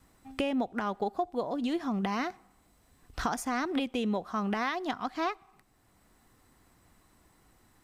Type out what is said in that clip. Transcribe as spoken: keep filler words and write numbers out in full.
kê một đầu của khúc gỗ dưới hòn đá. Thỏ xám đi tìm một hòn đá nhỏ khác.